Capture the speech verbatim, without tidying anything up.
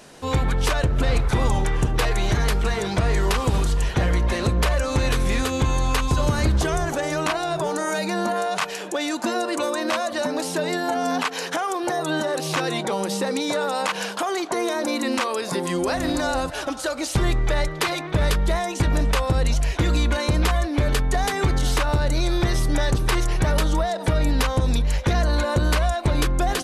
I'm talking slick back, kick back, gang sipping forties. You keep playing another day with your shorty. Mismatch fish, that was way before you know me. Got a lot of love, but you better